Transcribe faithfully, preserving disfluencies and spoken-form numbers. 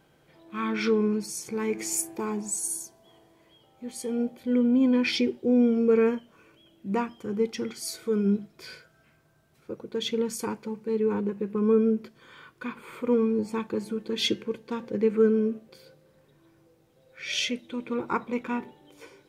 ajuns la extaz. Eu sunt lumină și umbră dată de cel sfânt, făcută și lăsată o perioadă pe pământ, ca frunza căzută și purtată de vânt. Și totul a plecat